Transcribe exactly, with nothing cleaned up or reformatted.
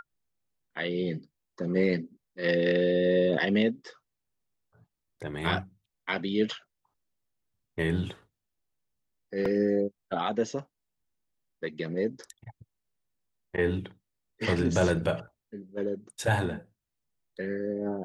عين. تمام. آه عماد. ع... تمام. عبير. حلو. آه عدسة، ده الجماد. حلو. خد البلد بقى، البلد. سهلة. آه